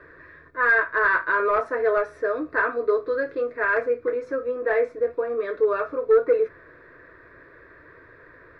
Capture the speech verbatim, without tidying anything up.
A, a, a nossa relação, tá? Mudou tudo aqui em casa e por isso eu vim dar esse depoimento. O Afrogota, ele